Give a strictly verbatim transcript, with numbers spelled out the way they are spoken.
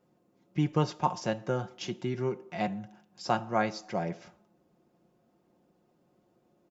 People's Park Centre Chitty Road and Sunrise Drive